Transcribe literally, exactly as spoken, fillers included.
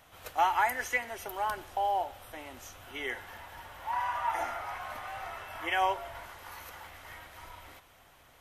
Uh, I understand there's some Ron Paul fans here. You know,